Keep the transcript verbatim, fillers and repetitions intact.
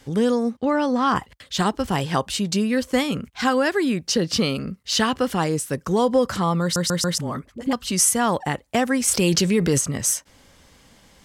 Little or a lot, Shopify helps you do your thing, however you cha-ching. Shopify is the global commerce platform that helps you sell at every stage of your business.